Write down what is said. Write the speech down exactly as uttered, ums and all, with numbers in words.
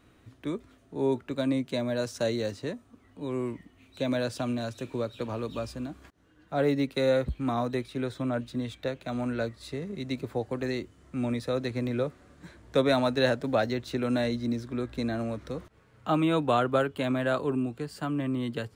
একটু ও একটুখানি ক্যামেরার সাই আছে, ওর ক্যামেরার সামনে আসতে খুব একটা ভালোবাসে না। আর এইদিকে মাও দেখছিল সোনার জিনিসটা কেমন লাগছে, এইদিকে ফকটে মনীষাও দেখে নিল। তবে আমাদের এত বাজেট ছিল না এই জিনিসগুলো কেনার মতো। আমিও বারবার ক্যামেরা ওর মুখের সামনে নিয়ে যাচ্ছি।